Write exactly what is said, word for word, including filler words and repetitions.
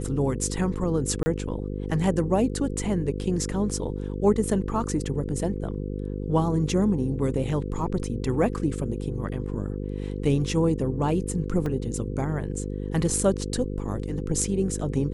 lords temporal and spiritual, and had the right to attend the king's council or to send proxies to represent them. While in Germany, where they held property directly from the king or emperor, they enjoyed the rights and privileges of barons, and as such took part in the proceedings of the